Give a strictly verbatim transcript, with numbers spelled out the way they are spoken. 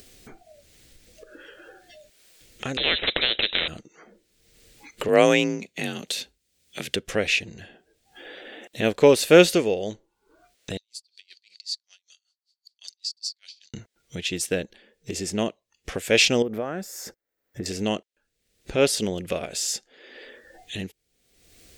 I'd like to talk about growing out of depression. Now, of course, first of all, there needs to be a big disclaimer on this discussion, which is that this is not professional advice, this is not personal advice. And